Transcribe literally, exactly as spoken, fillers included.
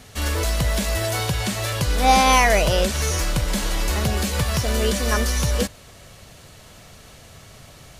There it is. And for some reason I'm skipping.